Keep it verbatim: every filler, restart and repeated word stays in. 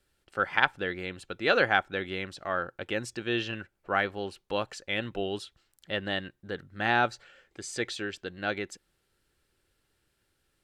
for half of their games, but the other half of their games are against division rivals, Bucks and Bulls, and then the Mavs, the Sixers, the Nuggets,